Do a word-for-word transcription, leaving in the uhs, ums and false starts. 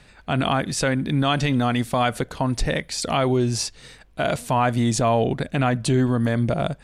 And I so in nineteen ninety-five, for context, I was uh, five years old, and I do remember